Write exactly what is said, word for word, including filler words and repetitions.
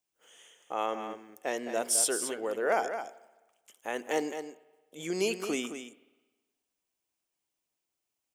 Um, and, and that's, that's certainly, certainly where they're, where they're at. at. And, and, and uniquely, uniquely